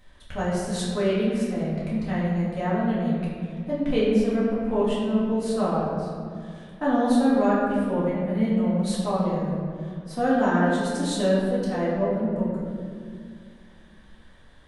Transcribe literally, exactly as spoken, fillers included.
Place the square inkstand containing a gallon of ink and pens of a proportionable size, and also right before him an enormous folio, so large as to serve for table and book